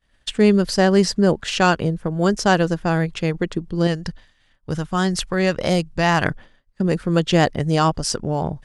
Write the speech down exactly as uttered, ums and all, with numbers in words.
A stream of Sally's milk shot in from one side of the firing chamber to blend with a fine spray of egg batter coming from a jet in the opposite wall.